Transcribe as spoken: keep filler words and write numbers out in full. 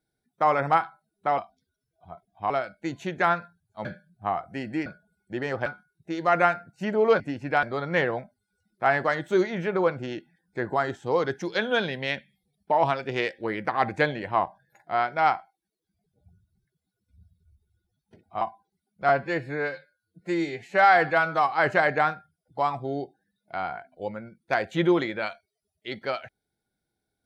到了什么？到了好好了，第七章我们好第第里面有很第八章基督论，第七章很多的内容，当然关于自由意志的问题，这个关于所有的救恩论里面包含了这些伟大的真理哈啊、呃、那好那这是第十二章到二十二章关乎啊、呃、我们在基督里的一个